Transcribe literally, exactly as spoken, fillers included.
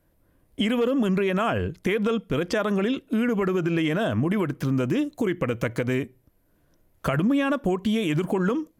இருவரும் இன்றைய நாள் தேர்தல் பிரச்சாரங்களில் ஈடுபடுவதில்லை என முடிவெடுத்திருந்தது குறிப்பிடத்தக்கது. கடுமையான போட்டியை எதிர்கொள்ளும்